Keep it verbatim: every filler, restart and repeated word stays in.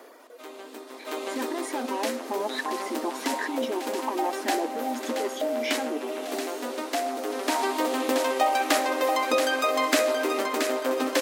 Certains savants pensent que c'est dans cette région que commença la domestication du chameau.